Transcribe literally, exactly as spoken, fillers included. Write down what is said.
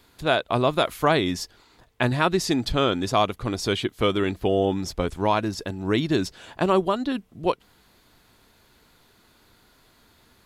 that. I love that phrase. And how this in turn, this art of connoisseurship further informs both writers and readers. And I wondered what